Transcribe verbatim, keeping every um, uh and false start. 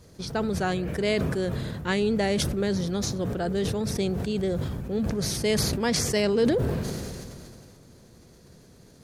Estamos a crer que ainda este mês os nossos operadores vão sentir um processo mais célere